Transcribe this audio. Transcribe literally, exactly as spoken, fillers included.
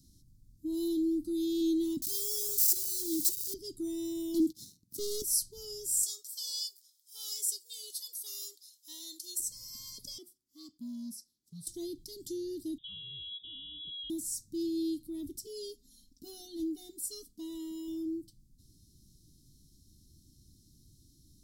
One green apple falling to the ground. This was something Isaac Newton found, and he said if apples fall straight into the ground, must be gravity pulling them southbound.